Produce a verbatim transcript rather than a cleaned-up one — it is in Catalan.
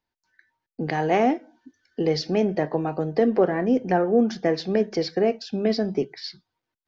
Galè l'esmenta com a contemporani d'alguns dels metges grecs més antics.